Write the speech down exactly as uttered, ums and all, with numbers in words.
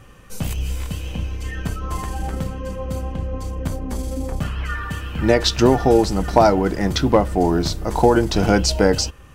Next, drill holes in the plywood and two by fours according to H U D specs